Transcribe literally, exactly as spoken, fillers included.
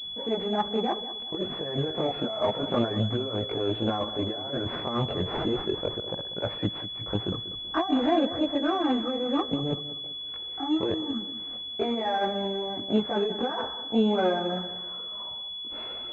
C'est Général Ortega? Oui, c'est exactement cela. En fait, il y en a eu deux avec euh, Général Ortega, le cinq et le six, et ça c'était la suite du précédent. Ah, déjà les précédents, elle jouait dedans? Mm-hmm. Ah. Oui. Et euh, ils ne savaient pas ou euh...